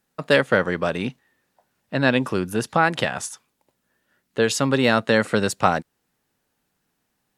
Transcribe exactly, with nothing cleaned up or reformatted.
out there for everybody, and that includes this podcast. There's somebody out there for this podcast.